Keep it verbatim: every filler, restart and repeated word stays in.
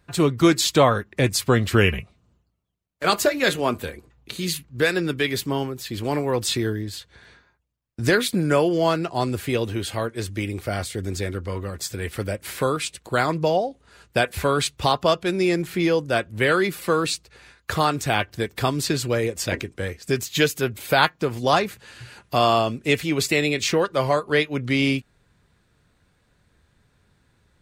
to a good start at spring training. And I'll tell you guys one thing. He's been in the biggest moments. He's won a World Series. There's no one on the field whose heart is beating faster than Xander Bogaerts today for that first ground ball, that first pop-up in the infield, that very first contact that comes his way at second base. It's just a fact of life. Um, if he was standing at short, the heart rate would be